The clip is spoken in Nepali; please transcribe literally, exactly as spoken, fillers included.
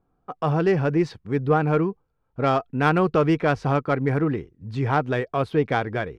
अहले हदिस विद्वानहरू र नानौतवीका सहकर्मीहरूले जिहादलाई अस्वीकार गरे।